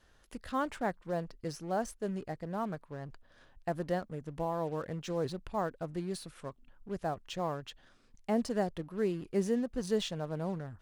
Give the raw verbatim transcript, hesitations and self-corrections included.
The contract rent is less than the economic rent. Evidently, the borrower enjoys a part of the usufruct without charge, and to that degree is in the position of an owner.